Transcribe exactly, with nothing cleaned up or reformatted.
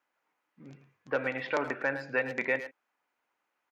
The Minister of Defence then began